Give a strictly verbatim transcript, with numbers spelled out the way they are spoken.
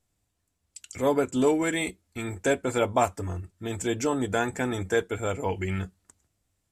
Robert Lowery interpreta Batman, mentre Johnny Duncan interpreta Robin.